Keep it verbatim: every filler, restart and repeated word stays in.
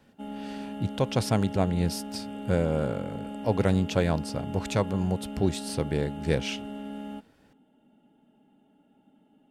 I to czasami dla mnie jest e, ograniczające, bo chciałbym móc pójść sobie, wiesz,